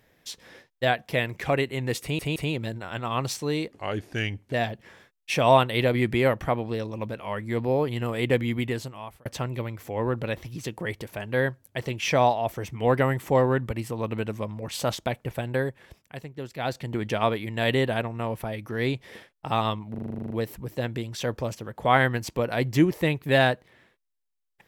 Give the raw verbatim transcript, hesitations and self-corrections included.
that can cut it in this team. team. And, and honestly, I think that Shaw and A W B are probably a little bit arguable. You know, A W B doesn't offer a ton going forward, but I think he's a great defender. I think Shaw offers more going forward, but he's a little bit of a more suspect defender. I think those guys can do a job at United. I don't know if I agree um, with, with them being surplus to requirements, but I do think that